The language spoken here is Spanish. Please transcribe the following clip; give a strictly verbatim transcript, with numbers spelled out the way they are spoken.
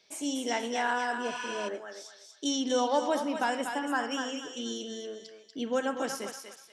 Sí, la niña diecinueve. Y luego, pues mi padre está en Madrid y, y bueno, pues es,